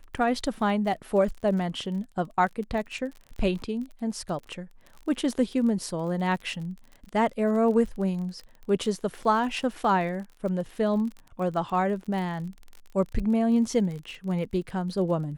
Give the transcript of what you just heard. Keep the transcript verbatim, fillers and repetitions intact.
tries to find that fourth dimension of architecture, painting, and sculpture, which is the human soul in action, that arrow with wings, which is the flash of fire from the film or the heart of man, or Pygmalion's image when it becomes a woman.